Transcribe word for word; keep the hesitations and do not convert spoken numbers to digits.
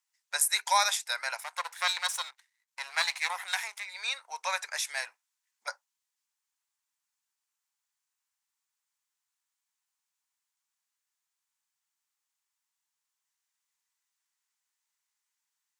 بس دي قاعدة عشان تعملها. فانت بتخلي مثلا الملك يروح ناحية اليمين والضبع تبقى شماله. ب...